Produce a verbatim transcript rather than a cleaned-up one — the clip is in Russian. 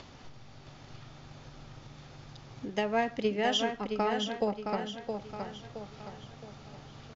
давай привяжем аккаунт okko